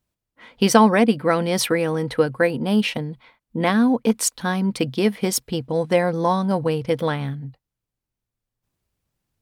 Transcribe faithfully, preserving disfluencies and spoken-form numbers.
He's already grown Israel into a great nation. Now it's time to give his people their long-awaited land.